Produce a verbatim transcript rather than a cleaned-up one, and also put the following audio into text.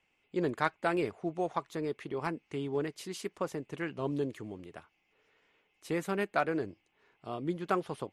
이는 각 당의 후보 확정에 필요한 대의원의 칠십 퍼센트를 넘는 규모입니다. 재선에 따르는 민주당 소속